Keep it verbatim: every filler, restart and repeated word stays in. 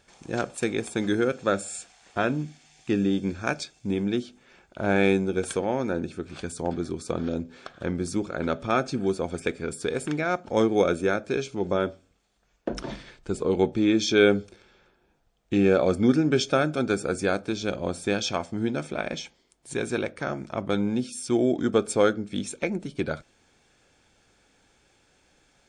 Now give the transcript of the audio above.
Ihr habt es ja gestern gehört, was angelegen hat, nämlich ein Restaurant, nein, nicht wirklich Restaurantbesuch, sondern ein Besuch einer Party, wo es auch was Leckeres zu essen gab, euroasiatisch, wobei das europäische eher aus Nudeln bestand und das asiatische aus sehr scharfem Hühnerfleisch. Sehr, sehr lecker, aber nicht so überzeugend, wie ich es eigentlich gedacht habe.